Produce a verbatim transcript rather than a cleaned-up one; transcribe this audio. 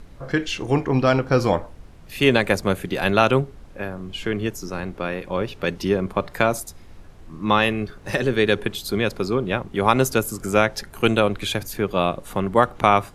Pitch rund um deine Person. Vielen Dank erstmal für die Einladung. Ähm, schön hier zu sein bei euch, bei dir im Podcast. Mein Elevator-Pitch zu mir als Person, ja. Johannes, du hast es gesagt, Gründer und Geschäftsführer von Workpath.